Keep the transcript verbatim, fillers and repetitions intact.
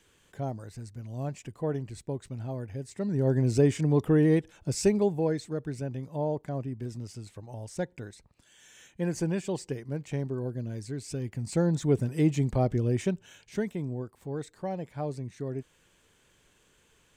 Commerce has been launched. According to spokesman Howard Hedstrom, the organization will create a single voice representing all county businesses from all sectors. In its initial statement, chamber organizers say concerns with an aging population, shrinking workforce, chronic housing shortage,